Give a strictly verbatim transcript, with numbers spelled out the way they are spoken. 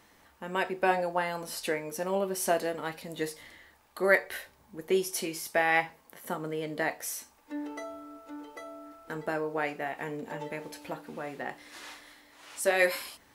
I might be bowing away on the strings and all of a sudden I can just grip with these two spare, the thumb and the index, and bow away there and, and be able to pluck away there. So